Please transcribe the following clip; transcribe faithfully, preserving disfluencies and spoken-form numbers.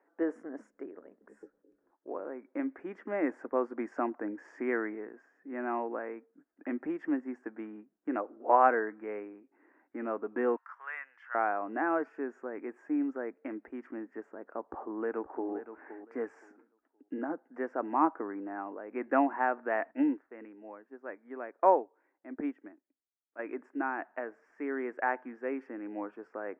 business dealings. Well, like, impeachment is supposed to be something serious. You know, like, impeachment used to be, you know, Watergate, you know, the Bill Clinton trial. Now it's just like, it seems like impeachment is just like a political, political just not just a mockery now. Like, it don't have that oomph anymore. It's just like, you're like, oh, impeachment. Like, it's not as serious accusation anymore. It's just like,